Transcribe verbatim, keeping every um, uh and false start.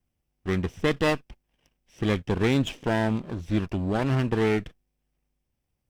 Print setup. Select the range from zero to one hundred.